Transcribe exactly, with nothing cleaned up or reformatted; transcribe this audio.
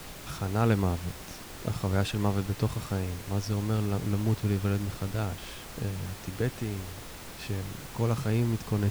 הכנה למוות, החוויה של מוות בתוך החיים, מה זה אומר למות ולהיוולד מחדש, הטיבטים, שכל החיים